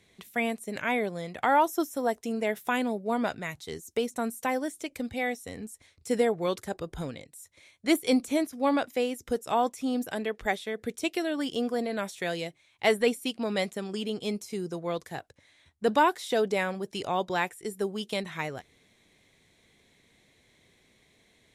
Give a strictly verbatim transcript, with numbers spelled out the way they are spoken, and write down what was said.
France and Ireland are also selecting their final warm-up matches based on stylistic comparisons to their World Cup opponents. This intense warm-up phase puts all teams under pressure, particularly England and Australia, as they seek momentum leading into the World Cup. The Box Showdown with the All Blacks is the weekend highlight.